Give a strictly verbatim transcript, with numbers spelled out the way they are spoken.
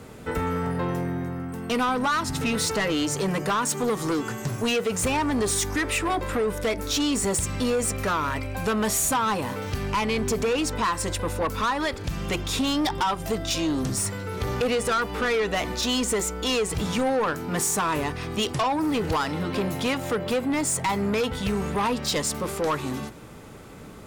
In our last few studies in the Gospel of Luke, we have examined the scriptural proof that Jesus is God, the Messiah, and in today's passage before Pilate, the King of the Jews. It is our prayer that Jesus is your Messiah, the only one who can give forgiveness and make you righteous before Him.